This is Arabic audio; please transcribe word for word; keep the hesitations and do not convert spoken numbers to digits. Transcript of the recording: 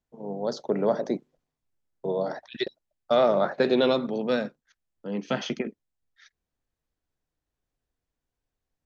واسكن لوحدي، واحتاج اه واحتاج ان انا اطبخ بقى، ما ينفعش كده.